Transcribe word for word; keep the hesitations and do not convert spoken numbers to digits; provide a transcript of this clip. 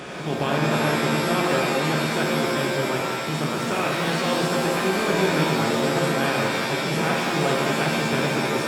People buying the high end software, we have a second of things are like, he's a massage, and it's all this stuff that you know what he's making, it doesn't matter. Like, he's actually like, it's actually benefiting